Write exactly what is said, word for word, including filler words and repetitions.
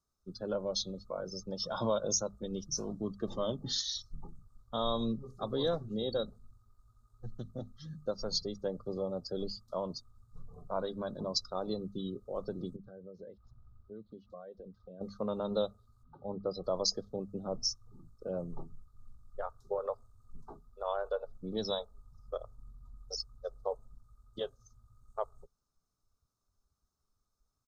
den Teller waschen, ich weiß es nicht, aber es hat mir nicht so gut gefallen. Ähm, aber ja, nee, da, da verstehe ich deinen Cousin natürlich. Und gerade, ich meine, in Australien, die Orte liegen teilweise echt wirklich weit entfernt voneinander. Und dass er da was gefunden hat, ähm, ja, wo er noch nahe an deiner Familie sein kann, das ist ja top. Jetzt hab